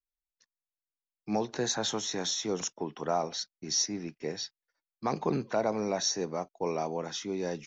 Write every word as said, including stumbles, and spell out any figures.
Moltes associacions culturals i cíviques van comptar amb la seva col·laboració i ajuda.